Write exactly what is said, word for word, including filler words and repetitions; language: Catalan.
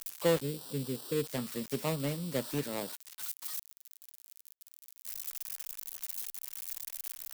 codi consisteixen principalment de pi roig.